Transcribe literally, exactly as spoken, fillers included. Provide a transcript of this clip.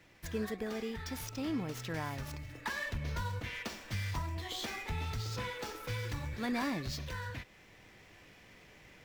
Skin's ability to stay moisturized. Laneige.